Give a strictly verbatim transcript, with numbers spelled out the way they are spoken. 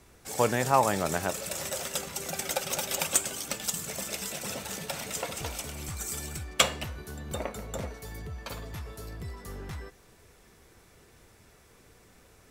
คนให้เข้ากันก่อนนะครับ